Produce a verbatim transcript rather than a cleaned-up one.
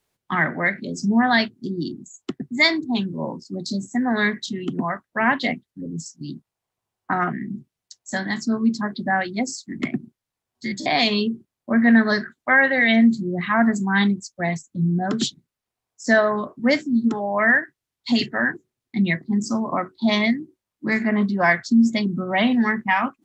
artwork is more like these Zentangles, which is similar to your project for this week. Um, so that's what we talked about yesterday. Today, we're going to look further into how does line express emotion. So with your paper and your pencil or pen, we're going to do our Tuesday brain workout.